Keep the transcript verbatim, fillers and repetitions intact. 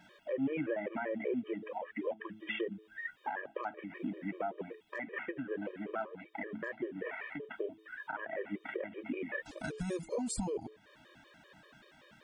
and neither am I an agent of the opposition uh, parties in Zimbabwe. I'm a citizen of Zimbabwe, and that is as simple uh, as it, as it is. They've also